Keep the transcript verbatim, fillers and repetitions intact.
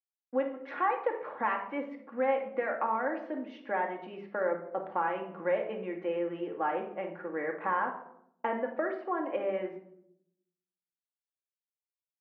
When trying to practice grit, there are some strategies for a- applying grit in your daily life and career path. And the first one is